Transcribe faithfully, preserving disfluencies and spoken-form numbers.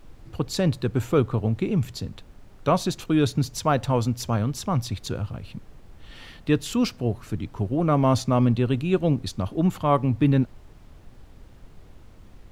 Prozent der Bevölkerung geimpft sind. Das ist frühestens zweitausendzweiundzwanzig zu erreichen. Der Zuspruch für die Corona-Maßnahmen der Regierung ist nach Umfragen binnen